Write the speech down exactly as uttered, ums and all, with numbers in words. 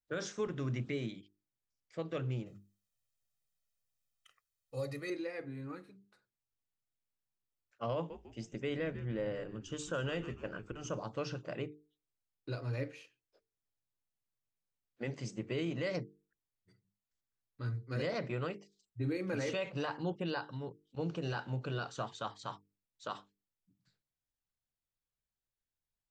راشفورد وديباي، تفضل مين؟ هو ديبي لاعب لليونايتد؟ اه كيس ديباي لعب لمانشستر يونايتد كان ألفين وسبعتاشر تقريبا. لا، ما لعبش. ممفيس ديباي لعب ما, ما لعب. لعب يونايتد. ديبي ما مش فاكر، لعبش. لا ممكن، لا م- ممكن لا ممكن لا صح صح صح صح.